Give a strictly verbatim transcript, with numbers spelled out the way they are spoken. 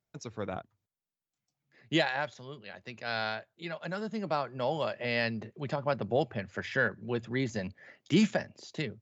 answer for that. Yeah, absolutely. I think, uh, you know, another thing about Nola, and we talk about the bullpen for sure, with reason, defense too.